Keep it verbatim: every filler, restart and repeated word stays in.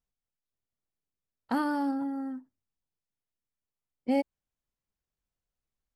ああ、え